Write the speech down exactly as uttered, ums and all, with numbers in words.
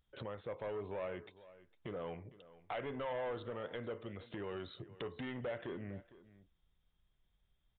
to myself, I was like, you know, I didn't know I was going to end up in the Steelers, but being back in